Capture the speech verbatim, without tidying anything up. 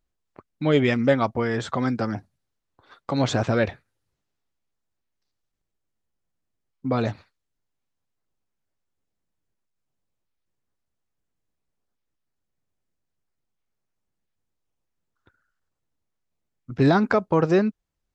Muy bien, venga, pues coméntame. ¿Cómo se hace? A ver, vale. Blanca por dentro.